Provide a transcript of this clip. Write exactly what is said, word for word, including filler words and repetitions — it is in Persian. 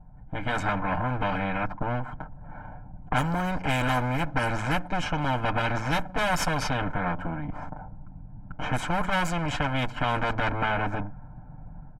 یکی از همراهان با حیرت گفت اما این اعلامیه بر ضد شما و بر ضد اساس امپراتوری است. چطور راضی می شوید که آن را در معرض